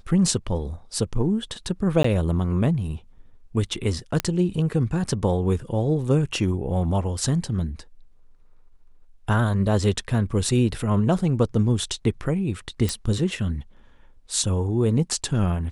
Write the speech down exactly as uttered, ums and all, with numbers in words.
principle supposed to prevail among many, which is utterly incompatible with all virtue or moral sentiment. And as it can proceed from nothing but the most depraved disposition, so in its turn